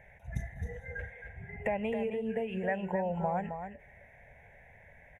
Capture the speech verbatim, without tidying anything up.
தனியிருந்த இளங்கோமான்